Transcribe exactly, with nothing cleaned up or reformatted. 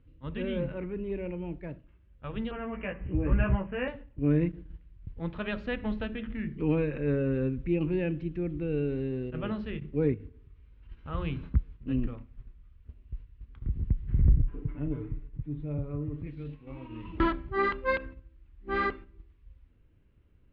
En deux euh, lignes. À revenir à l'avant quatre. À revenir à l'avant quatre. Ouais. On avançait. Oui. On traversait puis on se tapait le cul. Ouais, euh, puis on faisait un petit tour de... À balancer. Oui. Ah oui, d'accord. Mm. Ah oui, tout ça au triple trois.